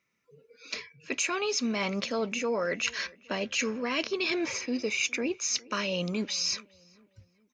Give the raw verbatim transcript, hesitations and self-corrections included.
Vetroni's men kill George by dragging him through the streets by a noose.